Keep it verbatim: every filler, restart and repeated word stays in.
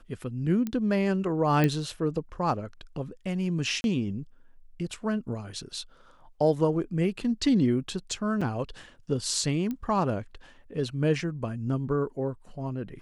If a new demand arises for the product of any machine, its rent rises, although it may continue to turn out the same product as measured by number or quantity.